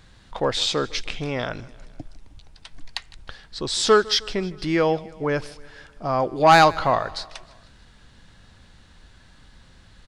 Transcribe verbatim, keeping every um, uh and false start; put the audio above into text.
Of course, search can. So search can deal with uh, wildcards.